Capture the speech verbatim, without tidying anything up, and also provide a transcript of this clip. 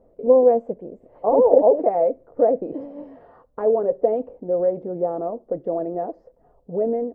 More recipes. Oh, okay. Great. I want to thank Mireille Giuliano for joining us. Women